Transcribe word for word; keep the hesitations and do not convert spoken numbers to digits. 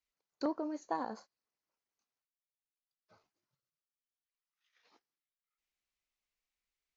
¿Tú cómo estás?